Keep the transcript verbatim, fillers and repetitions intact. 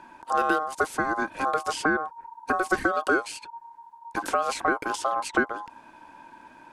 And then the further end of the sun, and of the holy ghost, and through the smoke I saw him streaming.